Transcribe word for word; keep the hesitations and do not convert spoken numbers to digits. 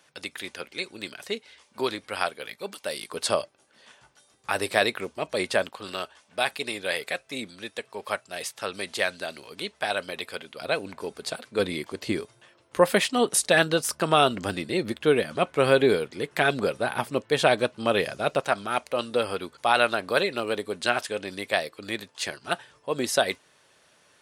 अधिकृतहरूले उनीमाथि गोली प्रहार गरेको बताइएको छ। आधिकारिक रूपमा पहिचान खुल्न बाँकी नै रहेका ती मृतकको घटनास्थलमै ज्यान जानु अघि प्यारामेडिकहरूद्वारा उनको उपचार गरिएको थियो। प्रोफेसनल स्ट्यान्डर्ड्स कमान्ड भनिने भिक्टोरियामा प्रहरीहरूले काम गर्दा आफ्नो पेशागत मर्यादा तथा मापदण्डहरू पालना गरे नगरेको जाँच गर्ने निकायको निरीक्षणमा होमिसाइड